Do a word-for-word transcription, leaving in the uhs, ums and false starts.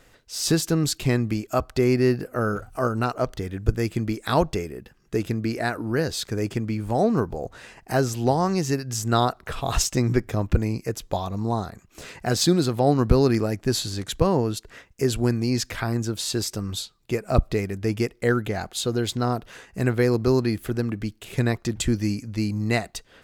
Systems can be updated or, or not updated, but they can be outdated. They can be at risk. They can be vulnerable as long as it's not costing the company its bottom line. As soon as a vulnerability like this is exposed is when these kinds of systems get updated. They get air gapped. So there's not an availability for them to be connected to the, the net